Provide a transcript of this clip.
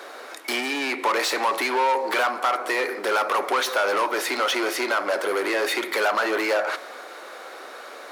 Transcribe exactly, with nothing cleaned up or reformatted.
Y por ese motivo, gran parte de la propuesta de los vecinos y vecinas, me atrevería a decir que la mayoría,